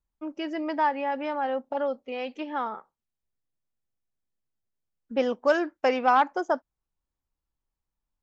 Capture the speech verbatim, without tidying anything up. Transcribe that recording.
उनकी जिम्मेदारियां भी हमारे ऊपर होती है कि हाँ। बिल्कुल, परिवार तो सब